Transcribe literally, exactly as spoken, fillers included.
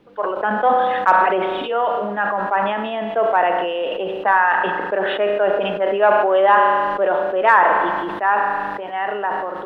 Por lo tanto, apareció un acompañamiento para que esta, este proyecto, esta iniciativa pueda prosperar y quizás tener la fortuna